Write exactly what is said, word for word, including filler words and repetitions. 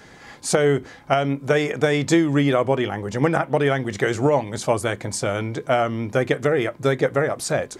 So um, they, they do read our body language, and when that body language goes wrong, as far as they're concerned, um, they get very they get very upset.